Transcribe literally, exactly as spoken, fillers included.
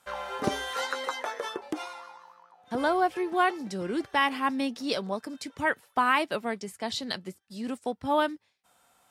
Hello everyone, Dorud bar hamegi, and welcome to part five of our discussion of this beautiful poem.